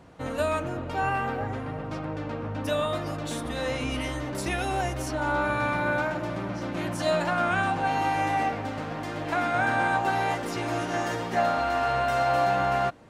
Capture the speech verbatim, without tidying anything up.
Don't look straight into its eyes. It's a highway, highway to the dark.